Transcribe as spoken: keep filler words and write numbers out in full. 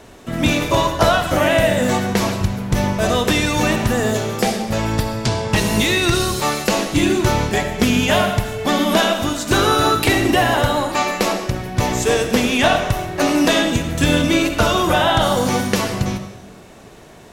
Me for a friend, and I'll be with it. And you, you picked me up while I was looking down. Set me up, and then you turned me around.